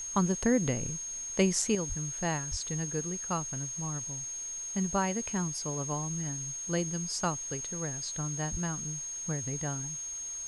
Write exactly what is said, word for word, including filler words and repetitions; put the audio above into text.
On the third day they sealed him fast in a goodly coffin of marble, and by the counsel of all men laid them softly to rest on that mountain where they died.